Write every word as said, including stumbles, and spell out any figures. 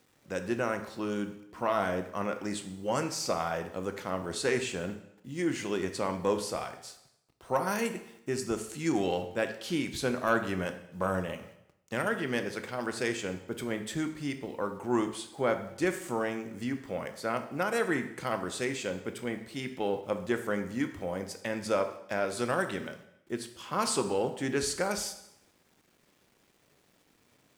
that did not include pride on at least one side of the conversation. Usually it's on both sides. Pride is the fuel that keeps an argument burning. An argument is a conversation between two people or groups who have differing viewpoints. Now, not every conversation between people of differing viewpoints ends up as an argument. It's possible to discuss